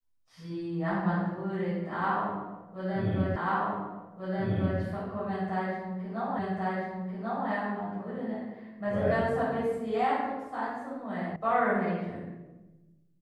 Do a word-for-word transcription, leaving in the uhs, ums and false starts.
de armadura e tal. Hum, Vou lembrar hum, de fa- comentar de um que não é armadura, né? Mas eu quero é. saber se é Tokusatsu ou não é. Power Ranger.